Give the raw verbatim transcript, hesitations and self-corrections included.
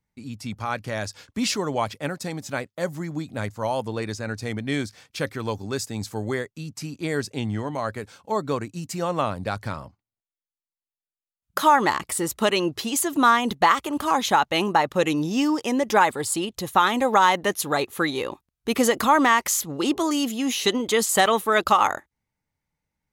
The E T Podcast. Be sure to watch Entertainment Tonight every weeknight for all the latest entertainment news. Check your local listings for where E T airs in your market or go to E T online dot com. CarMax is putting peace of mind back in car shopping by putting you in the driver's seat to find a ride that's right for you. Because at CarMax, we believe you shouldn't just settle for a car.